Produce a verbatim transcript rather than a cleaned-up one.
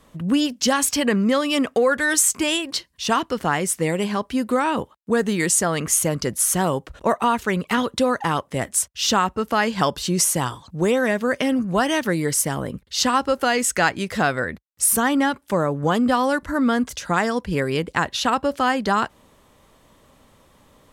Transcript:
We just hit a million orders stage. Shopify's there to help you grow. Whether you're selling scented soap or offering outdoor outfits, Shopify helps you sell. Wherever and whatever you're selling, Shopify's got you covered. Sign up for a one dollar per month trial period at shopify dot com.